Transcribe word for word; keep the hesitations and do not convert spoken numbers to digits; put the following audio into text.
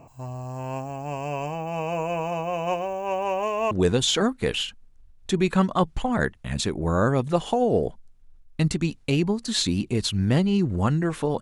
with a circus, to become a part, as it were, of the whole, and to be able to see its many wonderful